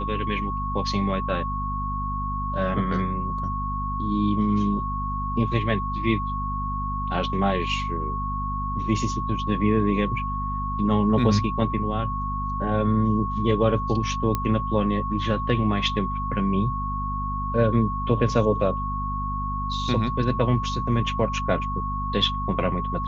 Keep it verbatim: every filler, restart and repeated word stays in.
a ver mesmo o kickboxing e Muay Thai. Ok, Um, ok. e hum, infelizmente, devido às demais eh, vicissitudes da vida, digamos, não, não Uhum. consegui continuar. Um, e agora, como estou aqui na Polónia e já tenho mais tempo para mim, um, estou a pensar voltar. Só que Uhum. depois acabam por ser também desportos caros, porque tens que comprar muito material.